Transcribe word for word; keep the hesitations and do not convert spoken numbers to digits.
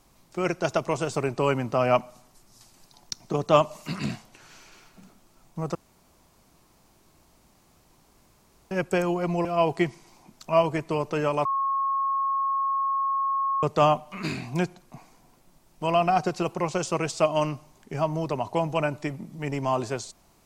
pyörittää sitä prosessorin toimintaa. Ja, tuota, C P U-emuli auki, auki tuota, ja lat... tuota, nyt me ollaan nähty, että sillä prosessorissa on ihan muutama komponentti minimaalisesti.